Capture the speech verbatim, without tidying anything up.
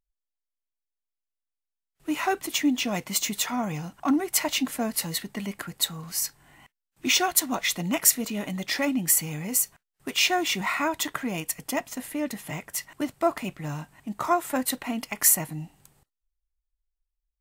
We hope that you enjoyed this tutorial on retouching photos with the Liquid tools. Be sure to watch the next video in the training series, which shows you how to create a depth of field effect with bokeh blur in Corel Photo Paint X seven.